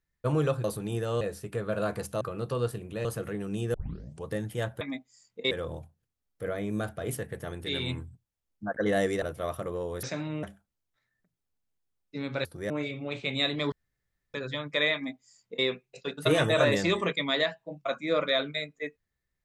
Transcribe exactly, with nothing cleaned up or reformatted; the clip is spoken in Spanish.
Es muy lógico Estados Unidos, eh, sí que es verdad que Estados no todo es el inglés, el Reino Unido, potencias, pe- Me- eh, pero, pero hay más países que también y tienen una calidad de vida para trabajar o es- parece muy- y me parece estudiar. muy, muy genial y me gusta la conversación, créeme. Eh, estoy Sí, a totalmente mí agradecido también. porque me hayas compartido realmente